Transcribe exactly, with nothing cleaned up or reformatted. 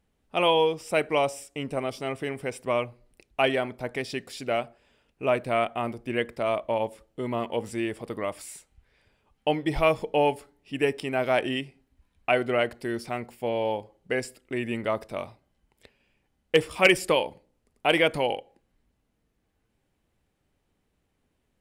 Hello, Cyprus International Film Festival. I am Takeshi Kushida, writer and director of Woman of the Photographs. On behalf of Hideki Nagai, I would like to thank for Best Leading Actor. F. Haristo, arigatou.